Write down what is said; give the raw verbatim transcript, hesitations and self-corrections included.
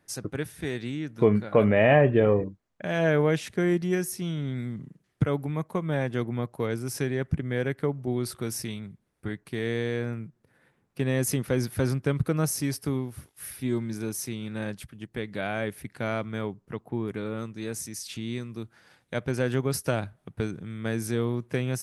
Nossa, preferido, Com- cara. comédia ou... É, eu acho que eu iria assim pra alguma comédia, alguma coisa, seria a primeira que eu busco assim, porque que nem assim, faz, faz um tempo que eu não assisto filmes assim, né? Tipo, de pegar e ficar, meu, procurando e assistindo. E apesar de eu gostar, ape- mas eu tenho